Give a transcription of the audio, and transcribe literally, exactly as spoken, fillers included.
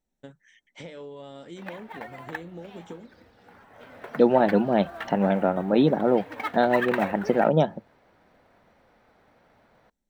theo uh, ý muốn của mình, theo ý muốn của chúng. Đúng rồi, đúng rồi, Thành hoàn toàn đồng ý với Bảo luôn. À, nhưng mà Thành xin lỗi nha.